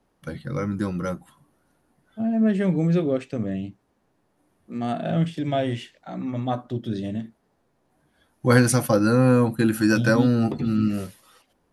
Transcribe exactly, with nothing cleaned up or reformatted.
Pai, que agora me deu um branco. Ah, mas João Gomes eu gosto também. Ma- É um estilo mais ah, ma- matutozinho, né? O Wesley Safadão, que ele fez até um, E um